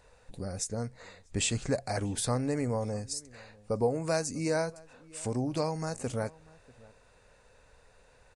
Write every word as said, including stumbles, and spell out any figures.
و اصلا به شکل عروسان نمیمانست و با اون وضعیت فرود آمد رق...